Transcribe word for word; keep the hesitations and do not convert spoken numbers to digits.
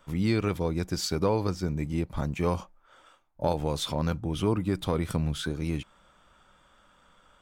یه روایت صدا و زندگی پنجاه آوازخوان بزرگ تاریخ موسیقی